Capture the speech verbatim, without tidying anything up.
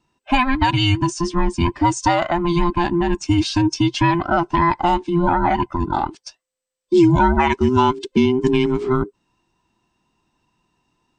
Hey everybody, this is Rosie Acosta. I'm a yoga and meditation teacher and author of You Are Radically Loved. You Are Radically Loved being the name of her